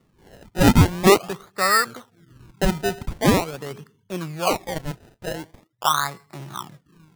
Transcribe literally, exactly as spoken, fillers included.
that I'm not disturbed or disquieted in whatever state I am.